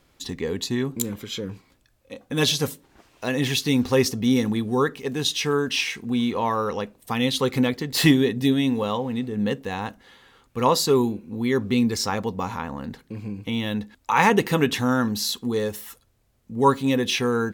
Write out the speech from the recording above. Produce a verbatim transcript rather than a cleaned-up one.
to go to. Yeah, for sure. And that's just a, an interesting place to be in. We work at this church. We are like financially connected to it doing well. We need to admit that. But also we're being discipled by Highland. Mm-hmm. And I had to come to terms with working at a church